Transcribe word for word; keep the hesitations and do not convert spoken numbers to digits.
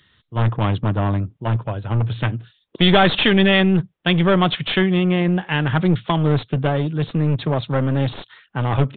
Likewise, my darling. Likewise, one hundred percent. For you guys tuning in, thank you very much for tuning in and having fun with us today, listening to us reminisce. And I hope